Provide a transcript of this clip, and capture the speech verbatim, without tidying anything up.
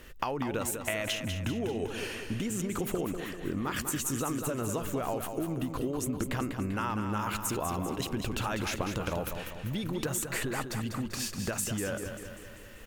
Audio das Edge Duo. Dieses Mikrofon macht sich zusammen mit seiner Software auf, um die großen bekannten Namen nachzuahmen. Und ich bin total gespannt darauf, wie gut das klappt, wie gut das hier